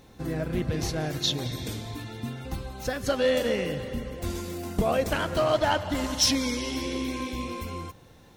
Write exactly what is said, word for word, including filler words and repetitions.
E a ripensarci, senza avere poi tanto da dirci.